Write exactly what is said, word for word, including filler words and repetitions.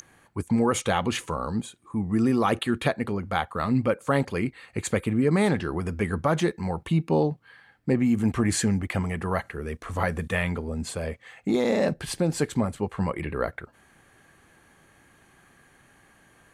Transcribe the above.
with more established firms who really like your technical background, but frankly, expect you to be a manager with a bigger budget, more people, maybe even pretty soon becoming a director. They provide the dangle and say, yeah, spend six months, we'll promote you to director.